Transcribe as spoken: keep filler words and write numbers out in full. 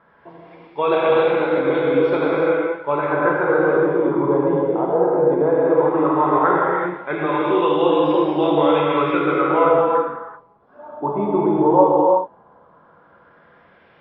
قال حدثنا حماد بن سلمة قال حدثنا سعيد الهلالي عن انس بن مالك رضي الله عنه ان رسول الله صلى الله عليه وسلم قال: اتيت بالغراب